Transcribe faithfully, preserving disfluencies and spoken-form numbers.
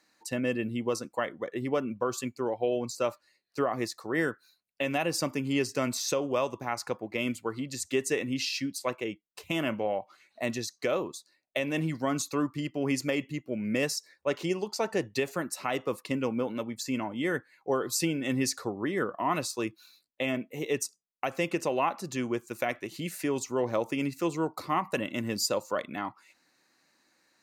timid and he wasn't quite, he wasn't bursting through a hole and stuff throughout his career. And that is something he has done so well the past couple games where he just gets it and he shoots like a cannonball and just goes. And then he runs through people. He's made people miss. Like, he looks like a different type of Kendall Milton that we've seen all year or seen in his career, honestly. And it's, I think it's a lot to do with the fact that he feels real healthy and he feels real confident in himself right now.